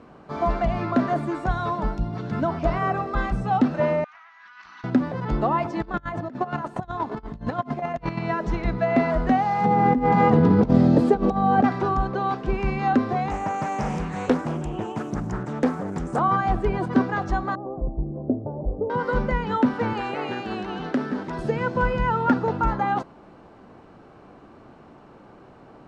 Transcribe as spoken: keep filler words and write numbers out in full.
Tomei uma decisão, não quero mais sofrer. Dói demais no coração, não queria te perder. Esse amor é tudo que eu tenho. Só existo pra te amar. Tudo tem um fim. Se foi eu a culpada, eu